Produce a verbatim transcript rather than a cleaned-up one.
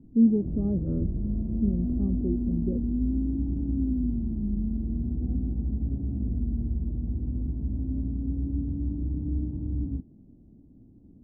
We will try her, being promptly from Dick.